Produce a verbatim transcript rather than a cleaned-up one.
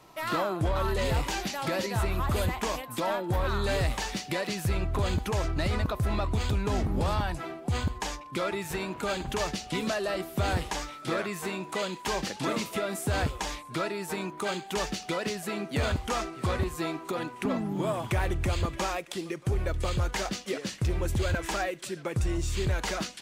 Don't worry, God is in control. Don't worry, God is in control. Na ina kafuma kutulo one. God is in control. In my life I, God is in control. Money fiancé, God is in control. God is in control. God is in control. Wow. God got my back in the punda pamaka. Yeah, Timos wanna fight but in Shinaka.